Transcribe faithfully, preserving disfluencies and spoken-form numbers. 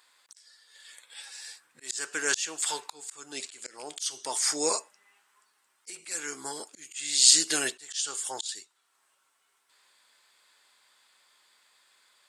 Les appellations francophones équivalentes sont parfois également utilisées dans les textes français.